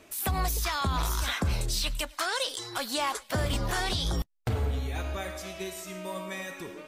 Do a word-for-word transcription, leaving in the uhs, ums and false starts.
Shake your booty, oh yeah, booty, booty. E a partir desse momento